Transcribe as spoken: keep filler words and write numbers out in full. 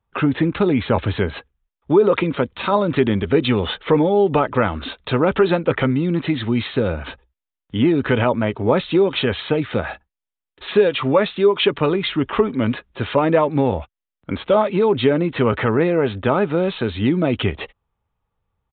Recruiting police officers. We're looking for talented individuals from all backgrounds to represent the communities we serve. You could help make West Yorkshire safer. Search West Yorkshire Police Recruitment to find out more and start your journey to a career as diverse as you make it.